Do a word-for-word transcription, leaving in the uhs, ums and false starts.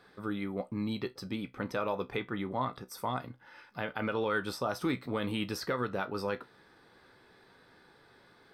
whatever you need it to be. Print out all the paper you want. It's fine. I, I met a lawyer just last week when he discovered that was like,